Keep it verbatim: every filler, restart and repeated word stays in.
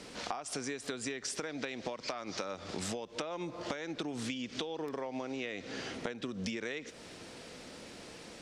Astăzi este o zi extrem de importantă. Votăm pentru viitorul României, pentru direct